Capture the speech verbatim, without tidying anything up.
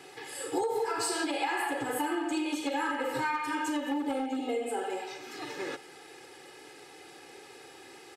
Ruft auch schon der erste Passant, den ich gerade gefragt hatte, wo denn die Mensa wäre.